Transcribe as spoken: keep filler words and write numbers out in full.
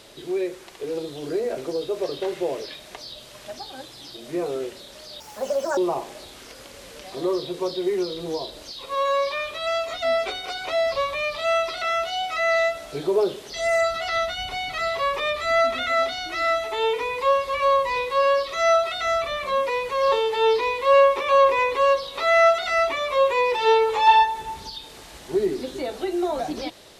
Je voulais aller dans le bourré, elle commençait par le tampon. C'est bien, oui. Là. Alors, c'est pas terrible, je vois. Elle commence. Oui. Mais c'est rudement aussi bien.